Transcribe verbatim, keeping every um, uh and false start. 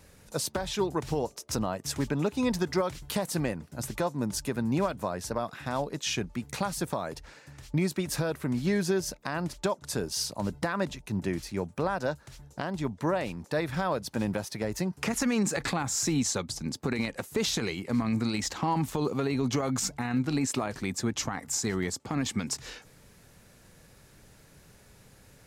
A special report tonight. We've been looking into the drug ketamine as the government's given new advice about how it should be classified. Newsbeat's heard from users and doctors on the damage it can do to your bladder and your brain. Dave Howard's been investigating. Ketamine's a Class C substance, putting it officially among the least harmful of illegal drugs and the least likely to attract serious punishment.